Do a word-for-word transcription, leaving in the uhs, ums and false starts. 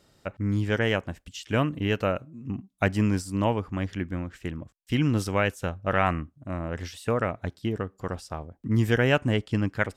невероятно впечатлен, и это один из новых моих любимых фильмов. Фильм называется «Ран» режиссера Акиры Куросавы. Невероятная кинокартина.